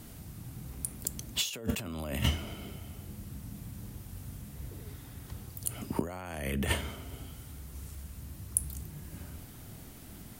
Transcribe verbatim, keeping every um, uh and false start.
Certainly. Ride.